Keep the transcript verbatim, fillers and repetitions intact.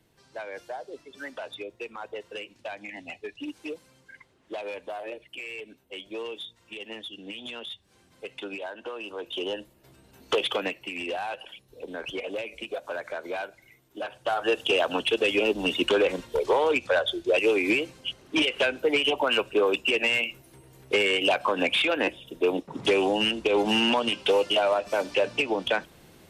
La verdad es que es una invasión de más de treinta años en ese sitio. La verdad es que ellos tienen sus niños estudiando y requieren pues conectividad, energía eléctrica para cargar las tablets que a muchos de ellos el municipio les entregó y para su diario vivir, y está en peligro con lo que hoy tiene eh, las conexiones de un, de un de un monitor ya bastante antiguo, un